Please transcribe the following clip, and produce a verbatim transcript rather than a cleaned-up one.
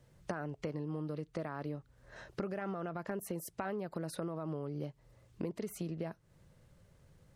tante nel mondo letterario. Programma una vacanza in Spagna con la sua nuova moglie, mentre Silvia